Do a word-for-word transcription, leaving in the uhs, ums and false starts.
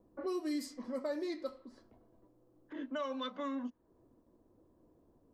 Boobies! I need those! No, my boobs!